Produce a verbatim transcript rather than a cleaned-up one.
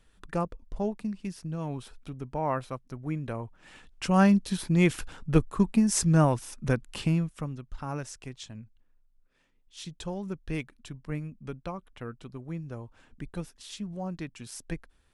Gup poking his nose through the bars of the window, trying to sniff the cooking smells that came from the palace kitchen. She told the pig to bring the doctor to the window because she wanted to speak